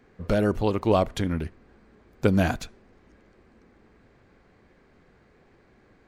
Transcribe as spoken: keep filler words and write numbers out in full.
better political opportunity than that.